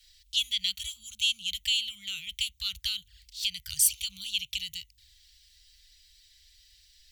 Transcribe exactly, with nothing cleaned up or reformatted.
இந்த நகர ஊர்தியின் இருக்கையில் உள்ள அழுக்கை பார்த்தால் எனக்கு அசிங்கமாயிருக்கிறது.